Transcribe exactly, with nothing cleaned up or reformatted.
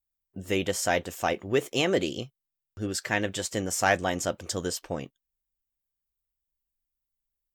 they decide to fight with Amity, who was kind of just in the sidelines up until this point.